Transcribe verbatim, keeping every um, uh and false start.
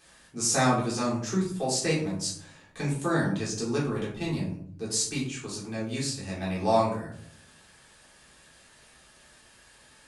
The sound of his own truthful statements confirmed his deliberate opinion that speech was of no use to him any longer.